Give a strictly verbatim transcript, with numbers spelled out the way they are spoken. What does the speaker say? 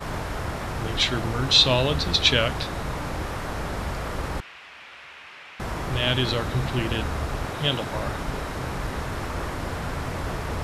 Make sure merge solids is checked. And that is our completed handlebar.